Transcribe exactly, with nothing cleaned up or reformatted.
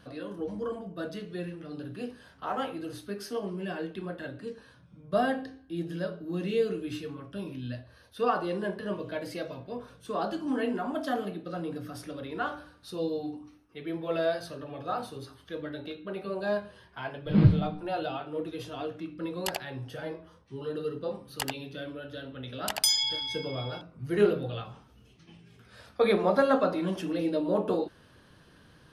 ரொம்ப ரொம்ப பட்ஜெட் வேரியண்ட்ல வந்திருக்கு. ஆனா இதோட ஸ்பெக்ஸ்லாம் உண்மையிலே அல்டிமேட்டா இருக்கு. பட் இதுல ஒரே ஒரு விஷயம் மட்டும் இல்லை. ஸோ அது என்னன்ட்டு நம்ம கடைசியா பார்ப்போம். ஸோ அதுக்கு முன்னாடி நம்ம சேனலுக்கு இப்போதான் நீங்க ஃபர்ஸ்ட்ல வரீங்கன்னா ஸோ எப்பயும் போல சொல்ற மாதிரி தான். ஸோ சப்ஸ்கிரைப் பட்டன் கிளிக் பண்ணிக்கோங்க அண்ட் பெல் பட்டன் லாக் பண்ணி அதில் நோட்டிஃபிகேஷன் ஆல் கிளிக் பண்ணிக்கோங்க அண்ட் ஜாயின் உங்களோட விருப்பம். ஸோ நீங்கள் ஜாயின் பண்ண ஜாயின் பண்ணிக்கலாம். ஸோ இப்போ வாங்க வீடியோவில் போகலாம். ஓகே, முதல்ல பார்த்தீங்கன்னு வச்சுக்கோங்களேன், இந்த மோட்டோ